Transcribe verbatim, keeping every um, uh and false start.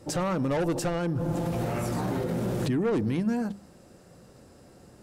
Time, and all the time. Do you really mean that?